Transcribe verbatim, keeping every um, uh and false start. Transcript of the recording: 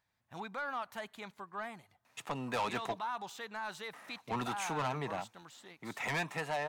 And we better not take him for granted. 싶었는데 어제 복 오늘도 출근합니다. 이거 대면퇴사예요?